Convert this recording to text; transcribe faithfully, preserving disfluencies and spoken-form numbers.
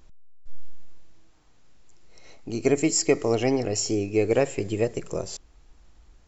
географическое положение россии география девятый класс